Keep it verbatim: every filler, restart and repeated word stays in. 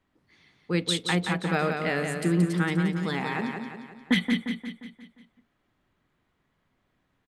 which, which I talk, I talk about, about as, as doing time in Plaid.